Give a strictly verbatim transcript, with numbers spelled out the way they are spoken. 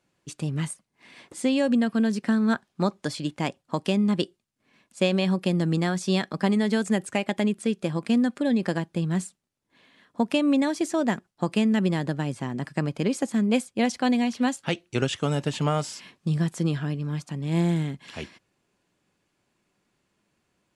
しています。水曜日のこの時間はもっと知りたい保険ナビ。生命保険の見直しやお金の上手な使い方について保険のプロに伺っています。保険見直し相談、保険ナビのアドバイザー中亀照久さんです。よろしくお願いします。はい、よろしくお願いいたします。にがつに入りましたね。はい。